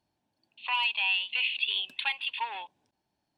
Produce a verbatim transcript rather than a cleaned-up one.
Friday, fifteen twenty-four.